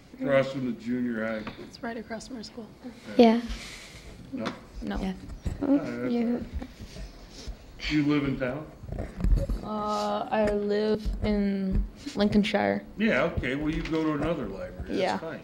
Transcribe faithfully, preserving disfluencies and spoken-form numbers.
Across from the junior high. It's right across from our school. Yeah. No? No. Yeah. Oh, uh, you. you live in town? Uh, I live in Lincolnshire. Yeah, okay. Well, you go to another library. That's yeah. fine.